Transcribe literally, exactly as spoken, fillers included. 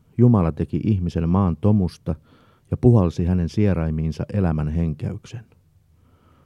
Jumala teki ihmisen maan tomusta ja puhalsi hänen sieraimiinsa elämän henkäyksen.